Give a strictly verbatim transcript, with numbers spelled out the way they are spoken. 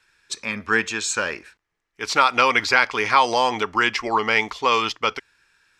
and bridge is safe. It's not known exactly how long the bridge will remain closed, but the